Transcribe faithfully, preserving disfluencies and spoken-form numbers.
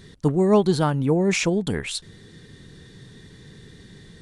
The world is on your shoulders.